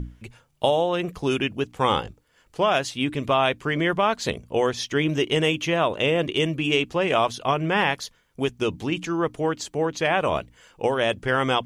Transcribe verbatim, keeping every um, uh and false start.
all included with Prime. Plus, you can buy Premier Boxing or stream the N H L and N B A playoffs on Max with the Bleacher Report Sports add-on or add Paramount